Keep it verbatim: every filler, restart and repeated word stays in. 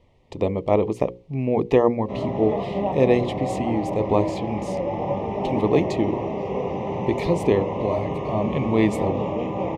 to them about it was that more there are more people at H B C Us that black students can relate to because they're black um, in ways that